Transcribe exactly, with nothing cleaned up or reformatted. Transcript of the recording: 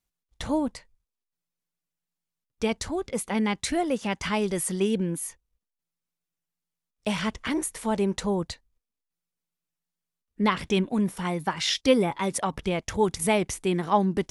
Tod. Der Tod ist ein natürlicher Teil des Lebens. Er hat Angst vor dem Tod. Nach dem Unfall war Stille, als ob der Tod selbst den Raum betritt.